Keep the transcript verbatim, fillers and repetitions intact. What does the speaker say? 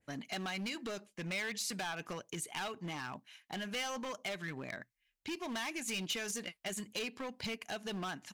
And my new book, The Marriage Sabbatical, is out now and available everywhere. People magazine chose it as an April pick of the month.